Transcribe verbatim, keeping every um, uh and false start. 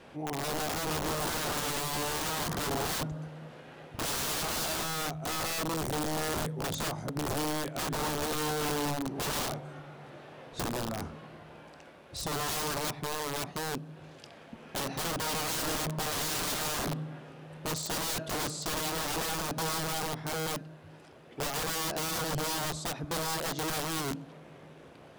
آله وصحبه أجمعين. بسم الله. بسم الله الرحمن الرحيم. الحمد لله رب العالمين، والصلاة والسلام على نبينا محمد وعلى آله وصحبه أجمعين.